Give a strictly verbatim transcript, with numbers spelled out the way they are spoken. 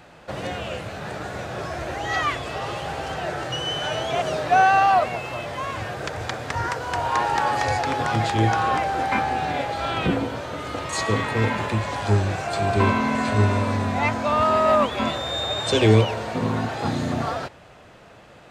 这里有。